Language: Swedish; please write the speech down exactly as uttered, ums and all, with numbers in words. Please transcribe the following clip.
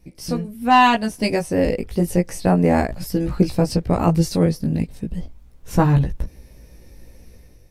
såg mm. världens snyggaste glittersexrandiga kostym i skyltfönstret på Other Stories nu när jag gick förbi. Så härligt.